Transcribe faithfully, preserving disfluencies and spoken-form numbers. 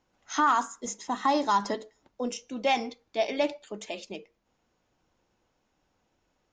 Haas ist verheiratet und Student der Elektrotechnik.